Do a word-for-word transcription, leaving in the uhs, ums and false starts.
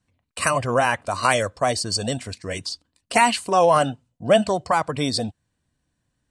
counteract the higher prices and interest rates. Cash flow on rental properties in